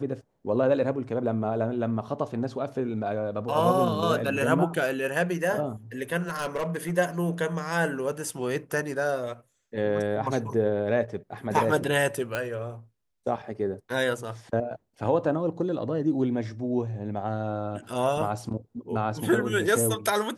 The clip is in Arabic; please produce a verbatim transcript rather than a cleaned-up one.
ده والله ده الارهاب والكباب، لما لما خطف الناس وقفل الم- ابواب ابواب اه اه، ده الارهاب الك- المجمع. الارهابي ده اه اللي كان مربي فيه دقنه، وكان معاه الواد اسمه ايه التاني ده، ممثل آه، احمد مشهور. آه، راتب، احمد احمد راتب. راتب، ايوه. صح كده. ايوه صح. ف- فهو تناول كل القضايا دي، والمشبوه اللي مع مع اه، اسمه مع اسمه فيلم فاروق يسطا الفيشاوي. بتاع